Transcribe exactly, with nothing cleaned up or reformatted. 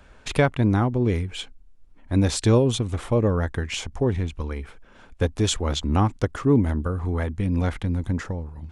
Captain now believes, and the stills of the photo records support his belief, that this was not the crew member who had been left in the control room.